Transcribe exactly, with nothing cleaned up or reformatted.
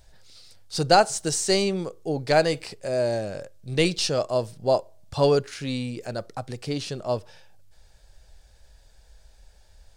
So that's the same organic uh, nature of what poetry and application of